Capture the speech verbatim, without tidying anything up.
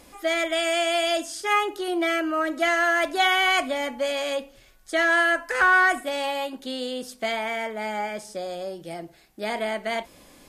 Felé senki nem mondja, gyere bégy, csak az én kis feleségem, gyere be.